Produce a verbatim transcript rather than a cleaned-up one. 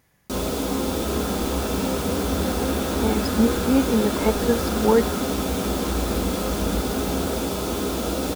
Er ist Mitglied in der Texas Sports League.